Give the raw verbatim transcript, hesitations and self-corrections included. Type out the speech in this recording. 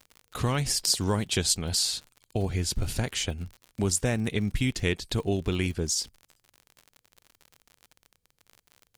Christ's righteousness, or his perfection, was then imputed to all believers.